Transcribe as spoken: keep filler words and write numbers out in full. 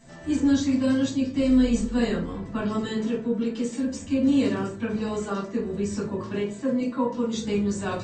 Iz naših današnjih tema izdvajamo. Parlament Republike Srpske nije raspravljao o zahtevu visokog predstavnika o poništenju zakona